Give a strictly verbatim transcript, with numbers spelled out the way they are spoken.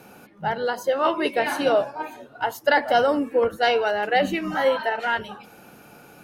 Per la seva ubicació, es tracta d'un curs d'aigua de règim mediterrani.